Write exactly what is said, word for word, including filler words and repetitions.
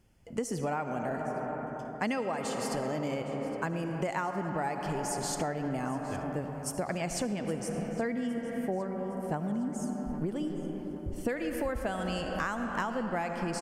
This is what I wonder. I know why she's still in it. I mean, the Alvin Bragg case is starting now. Yeah. The, I mean, I still can't believe it's thirty-four felonies? Really? thirty-four felony Al, Alvin Bragg case